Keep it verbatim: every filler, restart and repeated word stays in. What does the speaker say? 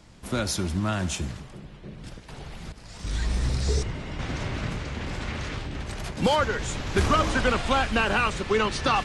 Professor's mansion. Mortars! The grubs are gonna flatten that house if we don't stop.